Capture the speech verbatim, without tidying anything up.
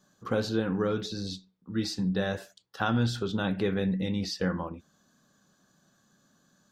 President Rhodes's recent death, Thomas was not given any ceremony.